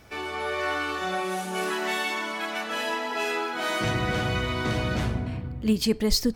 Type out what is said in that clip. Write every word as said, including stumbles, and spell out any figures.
लीजिए प्रस्तुत